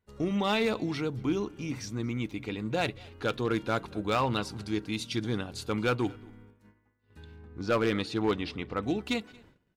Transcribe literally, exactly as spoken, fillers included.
У майя уже был их знаменитый календарь, который так пугал нас в две тысячи двенадцатом году. За время сегодняшней прогулки